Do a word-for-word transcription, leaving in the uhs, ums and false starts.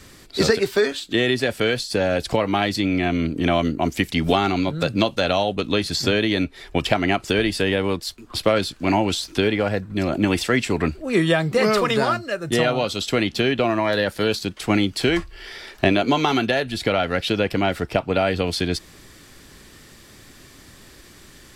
So is that your first? Yeah, it is our first. Uh, it's quite amazing. Um, you know, I'm I'm fifty-one. I'm not mm. that not that old, but Lisa's thirty, and well, coming up thirty. So yeah, well, it's, I suppose when I was thirty, I had nearly, nearly three children. Well, you're young dad, well twenty-one done. At the time. Yeah, I was. I was twenty-two. Don and I had our first at twenty-two, and uh, my mum and dad just got over. Actually, they came over for a couple of days. Obviously, just